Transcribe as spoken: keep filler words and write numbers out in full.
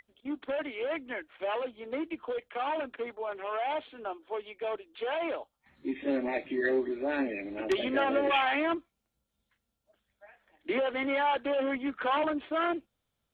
you pretty ignorant, fella. You need to quit calling people and harassing them before you go to jail. You sound like you're older than I am. And I Do you know I who I am? Do you have any idea who you calling, son?